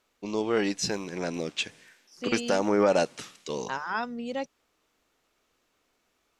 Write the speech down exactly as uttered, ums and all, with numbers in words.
un Uber Eats en, en la noche, porque estaba Sí. muy barato todo. Ah, mira,